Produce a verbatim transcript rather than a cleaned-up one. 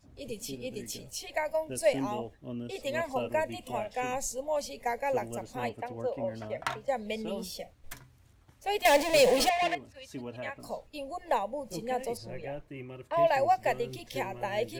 一直饲，一直饲，饲甲讲最后，一定要烘甲啲团加石墨烯加到六十趴，伊当做黑色，比较免理想。所以听即面，为啥我咧追这领口？因为阮老母真正做需要。后来我家己去徛台去